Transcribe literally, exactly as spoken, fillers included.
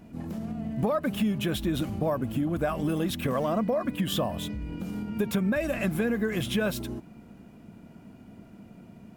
Barbecue just isn't barbecue without Lily's Carolina barbecue sauce. The tomato and vinegar is just